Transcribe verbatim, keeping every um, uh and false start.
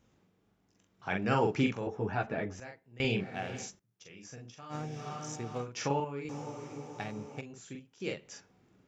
I know people who have the exact name as Jason Chan, Siva Choi, and Heng Swee Keat.